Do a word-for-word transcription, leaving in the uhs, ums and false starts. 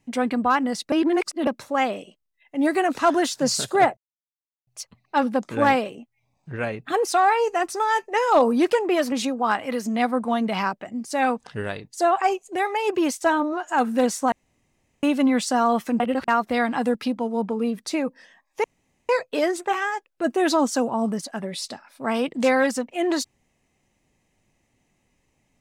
Drunken Botanist, but even it's a play, and you're going to publish the script of the play. Right. right. I'm sorry, that's not, no, you can be as much as you want. It is never going to happen. So, right. so I, there may be some of this, like, believe in yourself and put it out there and other people will believe too. There, there is that, but there's also all this other stuff, right? There is an industry